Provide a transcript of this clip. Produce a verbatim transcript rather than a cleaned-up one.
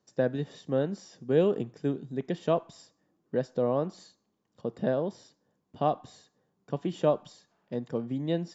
establishments will include liquor shops, restaurants, hotels, pubs, coffee shops and convenience